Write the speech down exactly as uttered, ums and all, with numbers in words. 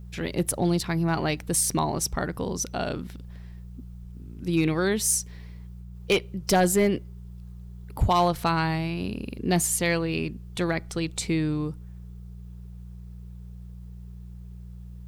it's only talking about like the smallest particles of the universe, it doesn't qualify necessarily directly to